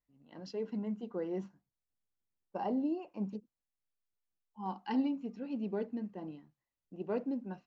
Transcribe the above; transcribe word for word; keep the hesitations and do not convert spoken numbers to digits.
يعني انا شايف ان انتي كويسة. فقال لي انتي اه قال لي انتي تروحي ديبارتمنت تانية، ديبارتمنت ما